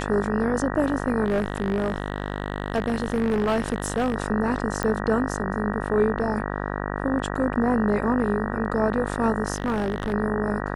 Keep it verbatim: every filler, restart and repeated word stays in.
children, there is a better thing on earth than wealth, a better thing than life itself, and that is to have done something before you die, for which good men may honor you, and God your Father smile upon your work.